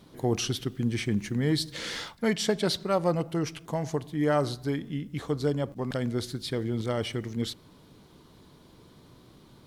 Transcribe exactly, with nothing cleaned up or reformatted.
około trzysta pięćdziesiąt miejsc. No i trzecia sprawa, no to już komfort jazdy i, i chodzenia, bo ta inwestycja wiązała się również z